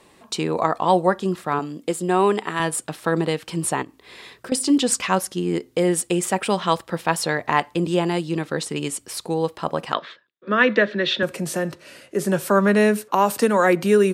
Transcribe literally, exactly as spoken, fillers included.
to are all working from is known as affirmative consent. Kristen Juskowski is a sexual health professor at Indiana University's School of Public Health. My definition of consent is an affirmative, often or ideally